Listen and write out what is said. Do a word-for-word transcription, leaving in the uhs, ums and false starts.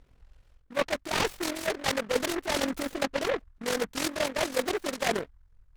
ఒక class senior నన్ను బెదిరించాలని చూసినప్పుడు నేను తీవ్రంగా ఎదురు తిరిగాను.